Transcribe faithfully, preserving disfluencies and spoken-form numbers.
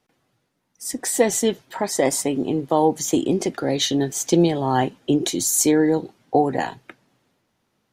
Successive processing involves the integration of stimuli into serial order.